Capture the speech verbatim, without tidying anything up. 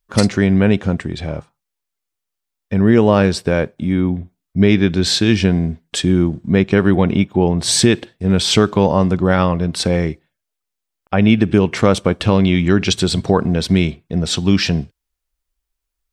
country and many countries have, and realize that you made a decision to make everyone equal and sit in a circle on the ground and say, I need to build trust by telling you you're just as important as me in the solution.